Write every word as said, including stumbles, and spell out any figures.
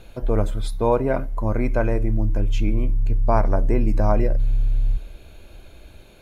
la sua storia con Rita Levi Montalcini che parla dell'Italia